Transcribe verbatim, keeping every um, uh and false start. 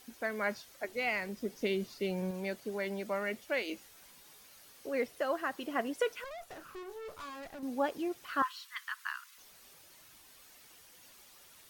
so much again to teaching Milky Way Newborn Retreat. We're so happy to have you. So tell us who you are and what you're passionate